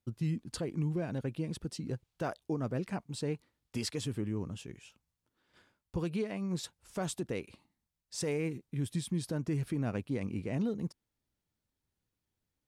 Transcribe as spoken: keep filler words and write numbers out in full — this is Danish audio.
de tre nuværende regeringspartier, der under valgkampen sagde, det skal selvfølgelig undersøges. På regeringens første dag sagde justitsministeren, det finder regeringen ikke anledning til.